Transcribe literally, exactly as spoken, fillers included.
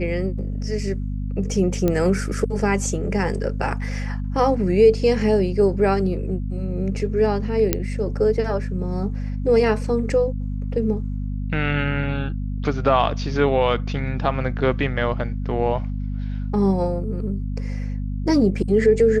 人就是挺挺能抒抒发情感的吧。啊，五月天还有一个我不知道你你你知不知道，他有一首歌叫什么《诺亚方舟》，对吗？嗯，不知道，其实我听他们的歌并没有很多。哦，那你平时就是